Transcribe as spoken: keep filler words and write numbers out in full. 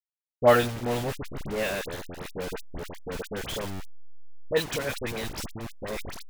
Starting more multiple? Yeah, there's some interesting instances